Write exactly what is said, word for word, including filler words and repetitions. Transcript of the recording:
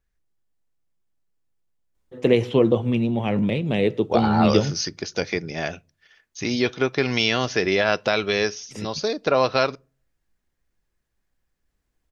Tres sueldos mínimos al mes, imagínate tú con un Wow, eso millón. sí que está genial. Sí, yo creo que el mío sería tal vez, no sé, trabajar